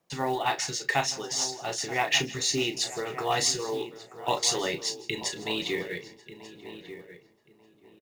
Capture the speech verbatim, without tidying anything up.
Glycerol acts as a catalyst as the reaction proceeds for a glycerol oxalate intermediary.